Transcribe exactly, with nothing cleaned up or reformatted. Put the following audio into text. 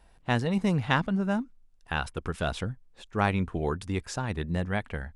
"Has anything happened to them?" asked the professor, striding towards the excited Ned Rector.